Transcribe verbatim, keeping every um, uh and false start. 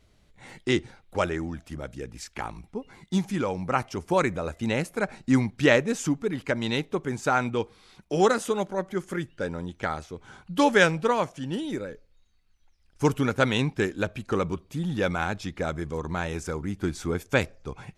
E, quale ultima via di scampo, infilò un braccio fuori dalla finestra e un piede su per il caminetto pensando: ora sono proprio fritta in ogni caso, dove andrò a finire? Fortunatamente la piccola bottiglia magica aveva ormai esaurito il suo effetto